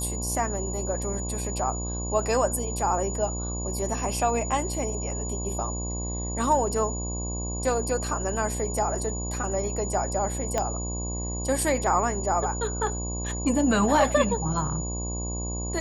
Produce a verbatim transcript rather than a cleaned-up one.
去厦门那个就是就是找我给我自己找了一个我觉得还稍微安全一点的地方，然后我就就就躺在那儿睡觉了，就躺在一个角角睡觉了，就睡着了，你知道吧？你在门外睡着了？